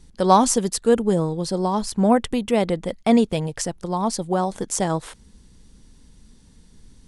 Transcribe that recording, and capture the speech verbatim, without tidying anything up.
The loss of its goodwill was a loss more to be dreaded than anything except the loss of wealth itself.